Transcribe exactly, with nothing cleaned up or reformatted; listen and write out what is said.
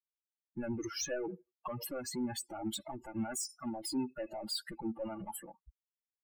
L'androceu consta de cinc estams alternats amb els cinc pètals que componen la flor.